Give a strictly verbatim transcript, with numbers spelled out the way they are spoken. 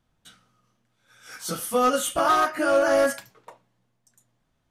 So for the sparklers